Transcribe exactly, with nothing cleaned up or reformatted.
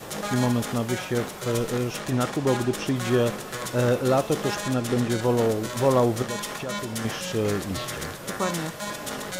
moment na wysiew szpinaku, bo gdy przyjdzie lato, to szpinak będzie wolał, wolał wydać kwiaty niż liście. Dokładnie.